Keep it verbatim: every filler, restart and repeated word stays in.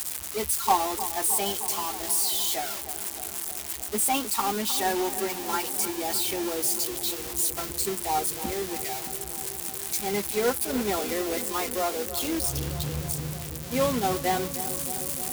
It's called A Saint Thomas Show. The Saint Thomas Show will bring light to Yeshua's teachings from two thousand years ago. And if you're familiar with my brother Q's teachings, you'll know them